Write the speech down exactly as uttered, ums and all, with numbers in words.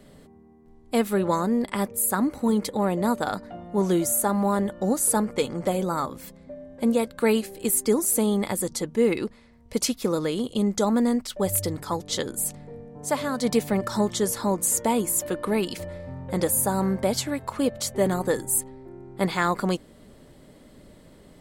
Everyone, at some point or another, will lose someone or something they love, and yet grief is still seen as a taboo, particularly in dominant Western cultures. So how do different cultures hold space for grief, and are some better equipped than others? And how can we